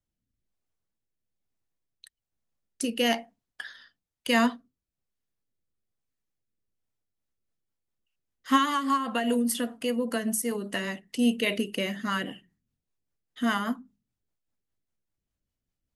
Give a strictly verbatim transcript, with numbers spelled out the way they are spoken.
ठीक है। क्या? हाँ हाँ हाँ, बलून्स रख के वो गन से होता है। ठीक है ठीक है, हाँ। हाँ